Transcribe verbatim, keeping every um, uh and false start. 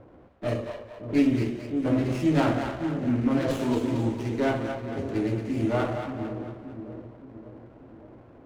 Eh, quindi la medicina non è solo chirurgica, è preventiva,